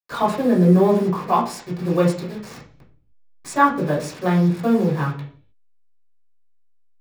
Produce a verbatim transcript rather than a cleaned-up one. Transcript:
Coffin and the Northern Cross were to the west of us. South of us flamed Fomalhaut.